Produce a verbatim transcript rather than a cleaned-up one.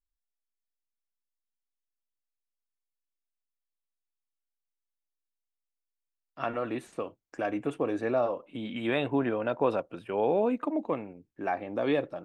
Ah, no, listo. Claritos por ese lado. Y, y ven, Julio, una cosa, pues yo voy como con la agenda abierta,